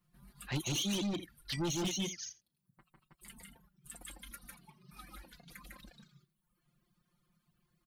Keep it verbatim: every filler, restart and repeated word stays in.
I, I see. Give me seeds.